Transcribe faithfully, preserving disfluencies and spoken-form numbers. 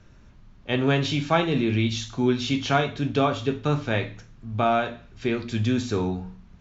And when she finally reached school she tried to dodge the prefect but failed to do so